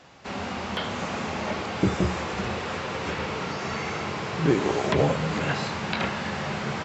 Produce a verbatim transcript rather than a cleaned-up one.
Big old water mess.